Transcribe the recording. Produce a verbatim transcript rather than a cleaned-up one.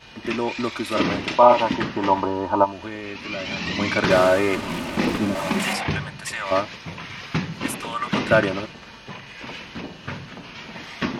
Lo, lo que usualmente pasa, que el hombre deja a la mujer, que la deja como encargada de... y simplemente se va. Es todo lo contrario, ¿no?